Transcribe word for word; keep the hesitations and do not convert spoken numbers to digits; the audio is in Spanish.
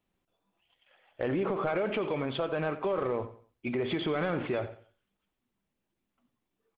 El viejo jarocho comenzó a tener corro, y creció su ganancia.